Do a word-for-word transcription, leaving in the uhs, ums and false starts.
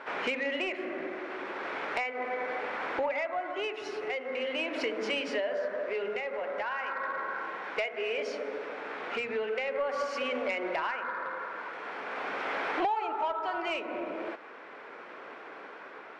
he will live. And whoever lives and believes in Jesus will never die. That is, he will never sin and die. More importantly,